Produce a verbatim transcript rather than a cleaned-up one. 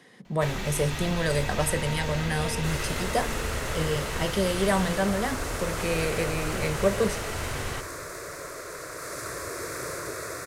bueno, ese estímulo que capaz se tenía con una dosis muy chiquita, eh, hay que ir aumentándola, porque el, el cuerpo es